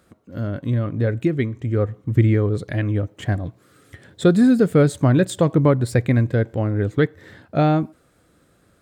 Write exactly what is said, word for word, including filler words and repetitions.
uh, you know, they're giving to your videos and your channel. So this is the first point. Let's talk about the second and third point real quick. Uh,